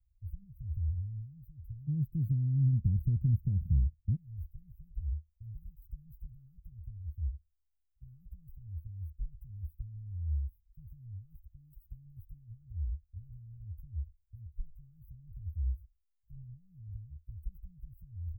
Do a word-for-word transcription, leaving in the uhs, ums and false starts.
Timeless design and thoughtful construction, and free shipping, and that extends to their outdoor collection. Their outdoor furniture is built to withstand the elements, featuring rust-proof stainless steel hardware, weather-ready teak, and quick-dry foam cushions. From Memorial Day to fifteen percent off